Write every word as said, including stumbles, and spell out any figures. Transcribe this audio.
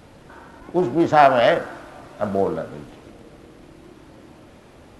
उस विषय में बोल रहे थे।